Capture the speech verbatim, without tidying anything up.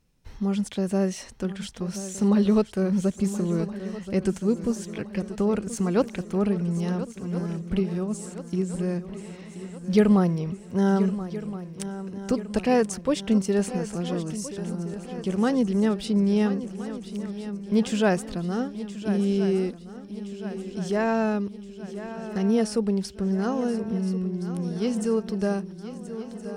Можно сказать только, что самолет записываю этот выпуск, который, самолет, который меня привез из Германии. Тут такая цепочка интересная сложилась. Германия для меня вообще не, не чужая страна, и я о ней особо не вспоминала, не ездила туда.